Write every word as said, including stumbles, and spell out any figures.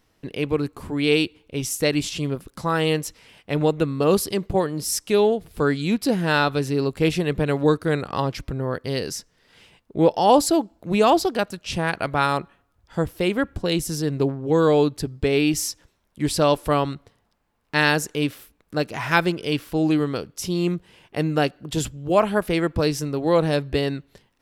and able to create a steady stream of clients. And one of the most important skill for you to have as a location-independent worker and entrepreneur is. We'll also we also got to chat about her favorite places in the world to base yourself from as a like having a fully remote team, and like just what her favorite places in the world have been